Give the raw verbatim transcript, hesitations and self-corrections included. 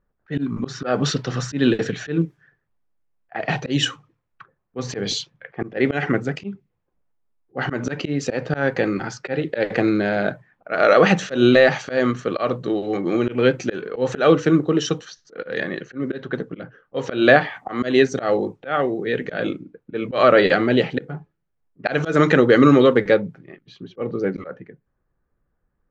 فيلم بص بقى، بص التفاصيل اللي في الفيلم هتعيشه. بص يا باشا، كان تقريبا احمد زكي، واحمد زكي ساعتها كان عسكري، آه، كان آه، واحد فلاح فاهم في الارض، ومن الغيط لل... هو في الاول فيلم كل الشوط في... يعني الفيلم بدايته كده كلها هو فلاح عمال يزرع وبتاع، ويرجع ال- للبقره عمال يحلبها. انت عارف بقى زمان كانوا بيعملوا الموضوع بجد، يعني مش مش برضه زي دلوقتي كده.